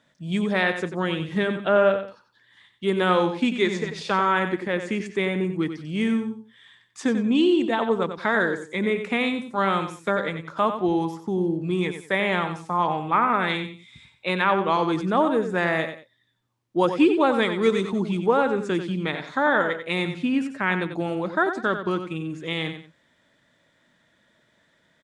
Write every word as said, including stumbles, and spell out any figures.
you had to bring him up. You know, he gets his shine because he's standing with you. To me, that was a purse, and it came from certain couples who me and Sam saw online, and I would always notice that, well, he wasn't really who he was until he met her, and he's kind of going with her to her bookings, and